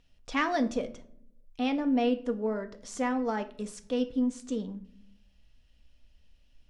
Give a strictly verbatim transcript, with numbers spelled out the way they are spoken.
Talented. Anna made the word sound like escaping steam.